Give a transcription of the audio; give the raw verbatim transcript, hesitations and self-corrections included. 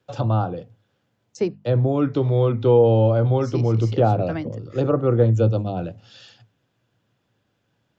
male. Sì. È molto molto è molto Sì, sì, molto sì, chiara la assolutamente. cosa. L'hai proprio organizzata male.